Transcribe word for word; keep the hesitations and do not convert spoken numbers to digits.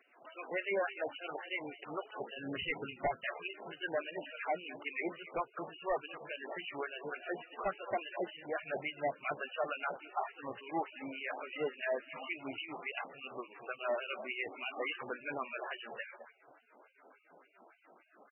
وهذه أصلا ثاني النقطة المشاكل التعويض مثل ما نفس الحل يمكن عندي ضغط سواء بالنسبة للحج ولا هو الحج خاصة الحج اللي احنا بيدنا معناتها إن شاء الله نعطي أحسن الظروف لحجاجنا يجيو ويجيو بأحسن الظروف لما ربي معناتها يقبل منهم الحج بتاعهم.